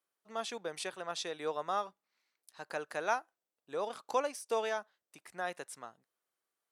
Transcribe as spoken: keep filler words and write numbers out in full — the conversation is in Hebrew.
משהו בהמשך למה שאליאור אמר, הכלכלה לאורך כל ההיסטוריה תקנה את עצמה.